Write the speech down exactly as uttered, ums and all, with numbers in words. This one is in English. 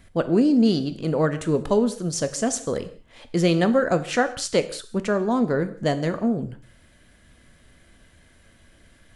What we need in order to oppose them successfully is a number of sharp sticks which are longer than their own.